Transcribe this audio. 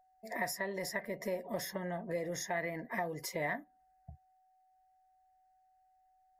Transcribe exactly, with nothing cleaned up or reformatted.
Azal dezakete ozono geruzaren ahultzea?